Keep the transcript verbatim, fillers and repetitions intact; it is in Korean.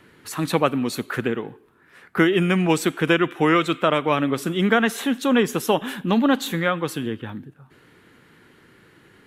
상처받은 모습 그대로, 그 있는 모습 그대로 보여줬다라고 하는 것은 인간의 실존에 있어서 너무나 중요한 것을 얘기합니다.